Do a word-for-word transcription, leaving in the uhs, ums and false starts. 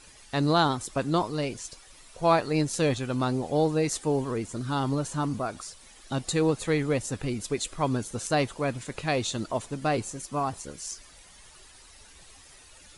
and last but not least, quietly inserted among all these fooleries and harmless humbugs, are two or three recipes which promise the safe gratification of the basest vices.